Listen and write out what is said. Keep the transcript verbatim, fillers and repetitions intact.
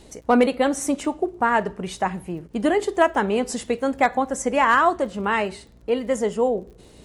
O americano se sentiu culpado por estar vivo. E durante o tratamento, suspeitando que a conta seria alta demais, ele desejou